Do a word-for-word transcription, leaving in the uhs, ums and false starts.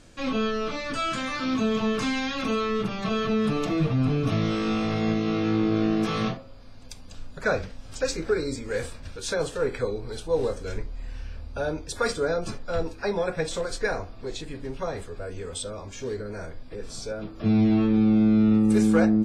Okay, it's actually a pretty easy riff, but sounds very cool and it's well worth learning. Um, it's based around um, A minor pentatonic scale, which if you've been playing for about a year or so, I'm sure you're going to know. It's um, fifth fret,